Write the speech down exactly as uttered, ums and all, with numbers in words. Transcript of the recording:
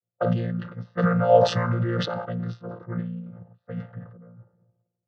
Again, considering alternatives, I think it's a pretty safe bet for them.